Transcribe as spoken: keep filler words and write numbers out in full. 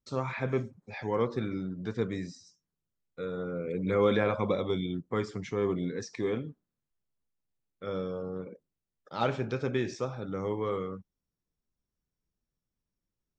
بصراحة حابب حوارات الداتابيز، آه اللي هو ليه علاقة بقى بالبايثون شوية والاس كيو ال. آه عارف الداتابيز صح؟ اللي هو